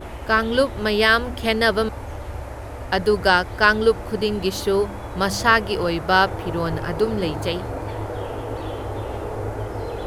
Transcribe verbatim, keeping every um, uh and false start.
ꯀꯥꯡꯂꯨꯞ ꯃꯌꯥꯝ ꯈꯦꯟꯅꯕ ꯑꯗꯨꯒ ꯀꯥꯡꯂꯨꯞ ꯈꯨꯗꯤꯡꯒꯤꯁꯨ ꯃꯁꯥꯒꯤ ꯑꯣꯏꯕ ꯐꯤꯔꯣꯟ ꯑꯗꯨꯝ ꯂꯩꯖꯩ꯫